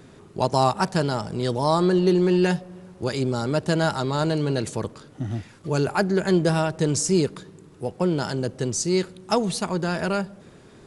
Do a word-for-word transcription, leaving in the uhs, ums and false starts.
وطاعتنا نظاما للملة وإمامتنا أمانا من الفرق. والعدل عندها تنسيق، وقلنا أن التنسيق أوسع دائرة